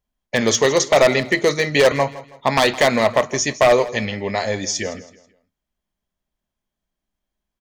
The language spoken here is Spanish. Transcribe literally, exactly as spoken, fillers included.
En los Juegos Paralímpicos de Invierno Jamaica no ha participado en ninguna edición.